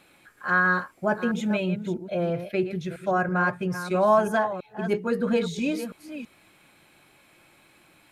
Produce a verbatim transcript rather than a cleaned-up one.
A, o atendimento é feito de forma atenciosa e depois do registro